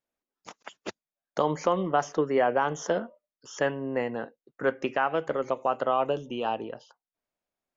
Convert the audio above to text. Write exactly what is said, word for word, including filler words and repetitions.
Thompson va estudiar dansa sent nena i practicava tres o quatre hores diàries.